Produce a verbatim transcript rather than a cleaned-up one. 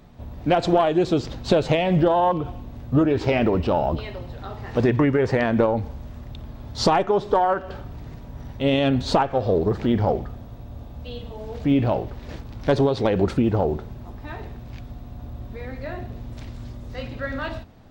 And that's why this is, says hand jog, really it's handle jog. Handle, okay. But they abbreviate as handle. Cycle start and cycle hold or feed hold. Feed hold. Feed hold. That's what's labeled, feed hold. Okay. Very good. Thank you very much.